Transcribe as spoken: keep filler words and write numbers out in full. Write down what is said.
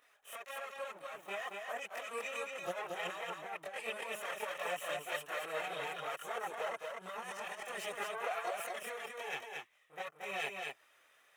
आणि